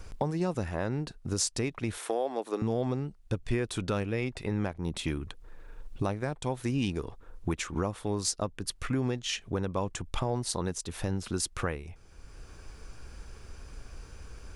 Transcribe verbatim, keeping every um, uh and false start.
On the other hand, the stately form of the Norman appeared to dilate in magnitude, like that of the eagle, which ruffles up its plumage when about to pounce on its defenseless prey.